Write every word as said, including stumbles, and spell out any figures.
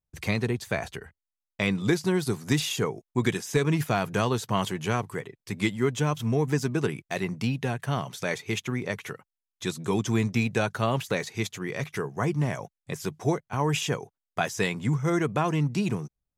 with candidates faster. And listeners of this show will get a seventy-five dollars sponsored job credit to get your jobs more visibility at Indeed.com slash History Extra. Just go to Indeed.com slash History Extra right now and support our show by saying you heard about Indeed on